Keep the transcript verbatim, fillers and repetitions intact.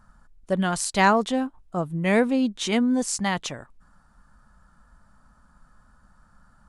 The nostalgia of nervy Jim the Snatcher.